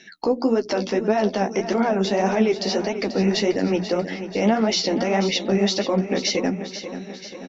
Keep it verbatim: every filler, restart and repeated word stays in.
Kokkuvõtvalt võib öelda, et roheluse ja hallituse tekkepõhjuseid on mitu ja enamasti on tegemist põhjuste kompleksiga.